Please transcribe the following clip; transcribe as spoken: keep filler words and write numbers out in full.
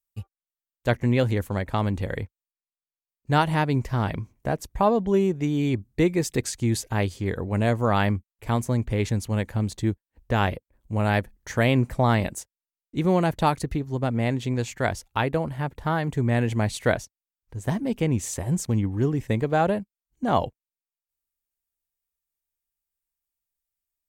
Doctor Neil here for my commentary. Not having time. That's probably the biggest excuse I hear whenever I'm counseling patients when it comes to diet, when I've trained clients, even when I've talked to people about managing their stress. I don't have time to manage my stress. Does that make any sense when you really think about it? No.